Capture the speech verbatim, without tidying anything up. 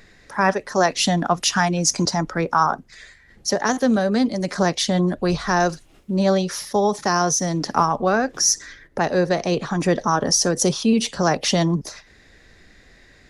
private collection of Chinese contemporary art. So at the moment in the collection, we have nearly four thousand artworks by over eight hundred artists. So it's a huge collection.